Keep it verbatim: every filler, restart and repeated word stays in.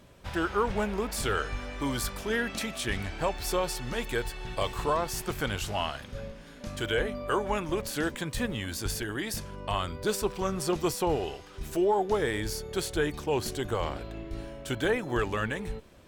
Doctor Erwin Lutzer, whose clear teaching helps us make it across the finish line. Today, Erwin Lutzer continues a series on Disciplines of the Soul, Four Ways to Stay Close to God. Today we're learning